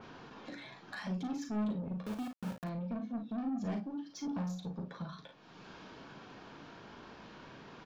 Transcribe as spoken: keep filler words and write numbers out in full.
All dies wurde im Übrigen von einigen von Ihnen sehr gut zum Ausdruck gebracht.